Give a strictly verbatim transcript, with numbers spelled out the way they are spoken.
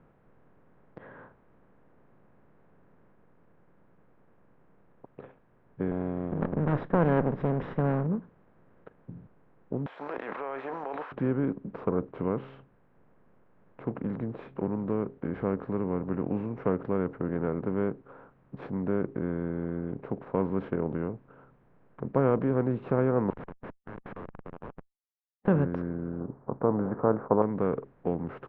Ee, Başka öğrenebileceğim bir şey var mı? Onun dışında İbrahim Maluf diye bir sanatçı var. Çok ilginç. Onun da e, şarkıları var. Böyle uzun şarkılar yapıyor genelde ve içinde e, çok fazla şey oluyor. Bayağı bir hani hikaye anlatıyor. Evet. E, hatta müzikal falan da olmuştu.